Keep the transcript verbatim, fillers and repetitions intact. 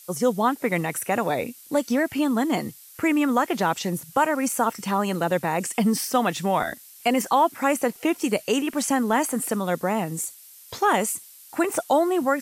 you'll want for your next getaway, like European linen, premium luggage options, buttery soft Italian leather bags, and so much more. And is all priced at fifty to eighty percent less than similar brands. Plus, Quince only works